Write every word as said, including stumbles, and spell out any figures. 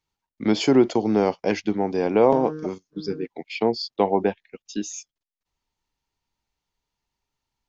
Monsieur Letourneur, ai-je demandé alors, vous avez confiance dans Robert Kurtis?